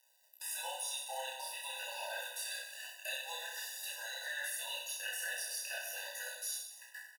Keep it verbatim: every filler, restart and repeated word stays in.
Phillips was born in Cleveland, Ohio to Edward DeRoder Phillips and Frances Kathleen Rhodes.